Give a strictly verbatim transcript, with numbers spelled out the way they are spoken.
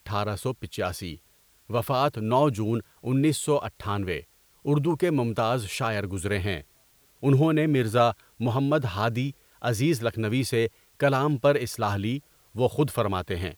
اٹھارہ سو پچاسی وفات نو جون انیس سو اٹھانوے اردو کے ممتاز شاعر گزرے ہیں انہوں نے مرزا محمد ہادی عزیز لکھنوی سے کلام پر اصلاح لی وہ خود فرماتے ہیں.